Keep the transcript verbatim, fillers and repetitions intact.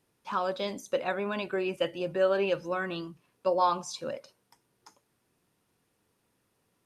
intelligence, but everyone agrees that the ability of learning belongs to it.